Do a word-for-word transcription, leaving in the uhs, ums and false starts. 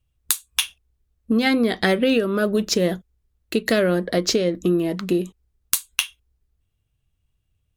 Nyanya aryo ma gucek ki karot acel ingetgi.